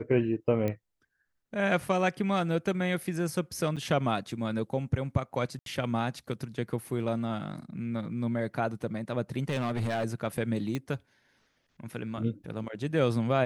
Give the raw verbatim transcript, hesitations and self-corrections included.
acredito também. É, falar que, mano, eu também eu fiz essa opção do chamate, mano. Eu comprei um pacote de chamate, que outro dia que eu fui lá na, no, no mercado também, tava trinta e nove reais o café Melita. Eu falei, mano, pelo amor de Deus, não vai?